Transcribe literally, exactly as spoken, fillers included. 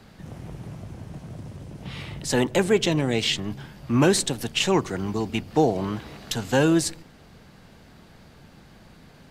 So in every generation, most of the children will be born to those